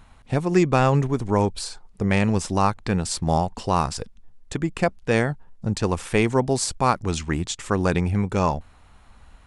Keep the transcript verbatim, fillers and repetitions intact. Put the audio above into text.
Heavily bound with ropes, the man was locked in a small closet, to be kept there until a favorable spot was reached for letting him go.